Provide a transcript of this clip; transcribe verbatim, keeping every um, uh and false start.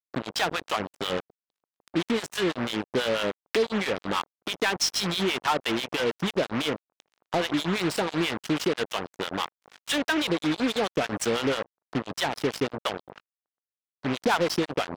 股价会转折，一定是你的根源嘛。一家企业它的一个基本面，它的营运上面出现了转折嘛。所以当你的营运要转折了，股价就先动了，股价会先转